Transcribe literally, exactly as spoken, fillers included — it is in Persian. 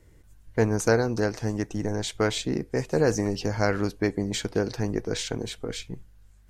به نظرم دلتنگ دیدنش باشی بهتر از اینه که هر روز ببینیش و دلتنگ داشتنش باشی.